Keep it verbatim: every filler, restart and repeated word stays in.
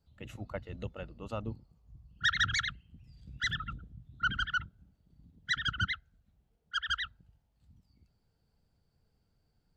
keď fúkate dopredu, dozadu.